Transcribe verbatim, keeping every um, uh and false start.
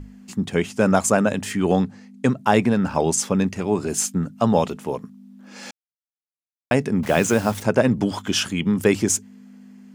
Töchter nach seiner Entführung im eigenen Haus von den Terroristen ermordet wurden. In Geiselhaft hat er ein Buch geschrieben, welches